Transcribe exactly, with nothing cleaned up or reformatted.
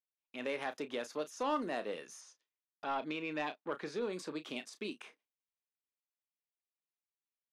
and they'd have to guess what song that is, uh, meaning that we're kazooing, so we can't speak.